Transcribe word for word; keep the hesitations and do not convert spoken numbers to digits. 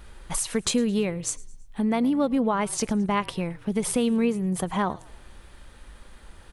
For two years, and then he will be wise to come back here for the same reasons of health.